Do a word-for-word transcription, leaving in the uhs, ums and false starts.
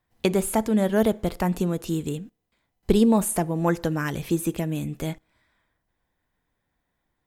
Ed è stato un errore per tanti motivi. Primo, stavo molto male fisicamente.